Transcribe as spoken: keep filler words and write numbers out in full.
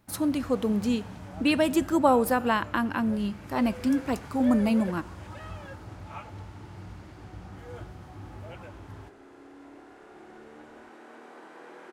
सन्देह दं दि बेबायदि गोबाव जाब्ला आं आंनि कानेक्टिं फ्लाइटखौ मोन्नाय नङा।